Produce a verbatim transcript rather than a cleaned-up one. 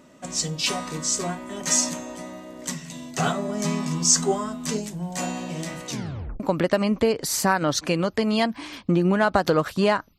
and checkered slats, bowing, squawking, running after. Completamente sanos, que no tenían ninguna patología